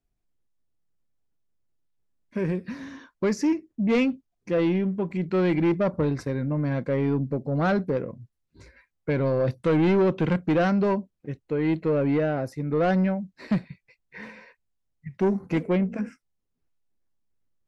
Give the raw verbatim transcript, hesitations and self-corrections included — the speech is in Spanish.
Pues sí, bien, caí un poquito de gripa, pues el sereno me ha caído un poco mal, pero, pero estoy vivo, estoy respirando, estoy todavía haciendo daño. ¿Y tú qué cuentas?